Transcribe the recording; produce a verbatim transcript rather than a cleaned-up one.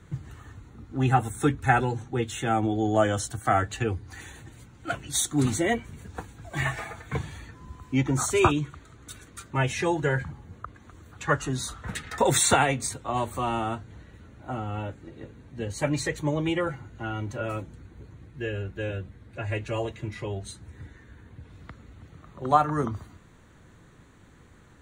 we have a foot pedal which um, will allow us to fire too. Let me squeeze in. You can see my shoulder touches both sides of uh, uh, the seventy-six millimeter and uh, the, the, the hydraulic controls. A lot of room.